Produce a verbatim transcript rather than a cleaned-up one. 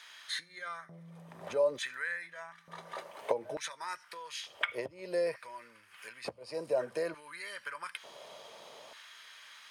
Cia, John Silveira, con Cusa Matos, Ediles, con el vicepresidente Antel Bouvier, pero más que...